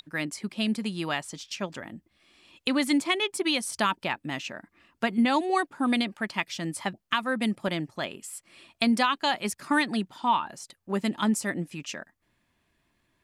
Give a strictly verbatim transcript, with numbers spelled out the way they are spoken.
immigrants who came to the U S as children. It was intended to be a stopgap measure, but no more permanent protections have ever been put in place, and DACA is currently paused with an uncertain future.